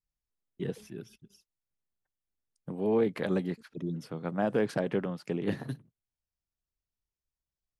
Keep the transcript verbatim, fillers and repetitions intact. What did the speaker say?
Yes yes yes. वो एक अलग एक्सपीरियंस होगा, मैं तो एक्साइटेड हूँ उसके लिए।